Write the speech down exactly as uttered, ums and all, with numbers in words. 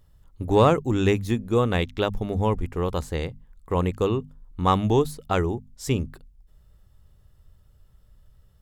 গোৱাৰ উল্লেখযোগ্য নাইট ক্লাবসমূহৰ ভিতৰত আছে ক্ৰনিকল, মাম্বোছ আৰু চিন্ক।